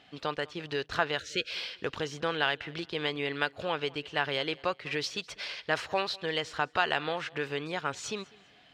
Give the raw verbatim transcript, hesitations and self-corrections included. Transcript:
une tentative de traversée. Le président de la République Emmanuel Macron avait déclaré à l'époque, je cite, « La France ne laissera pas la Manche devenir un cimetière ».